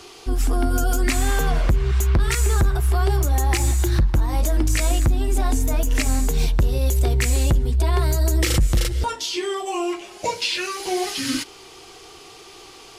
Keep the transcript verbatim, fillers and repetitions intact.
What you want, what you want, you